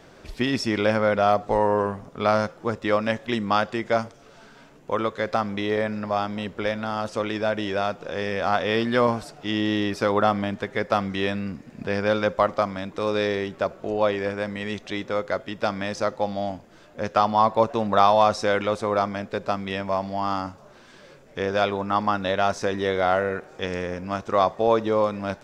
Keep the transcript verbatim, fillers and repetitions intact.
difíciles, ¿verdad? Por las cuestiones climáticas, por lo que también va mi plena solidaridad eh, a ellos, y seguramente que también desde el departamento de Itapúa y desde mi distrito de Capita Mesa, como estamos acostumbrados a hacerlo, seguramente también vamos a eh, de alguna manera hacer llegar eh, nuestro apoyo, nuestro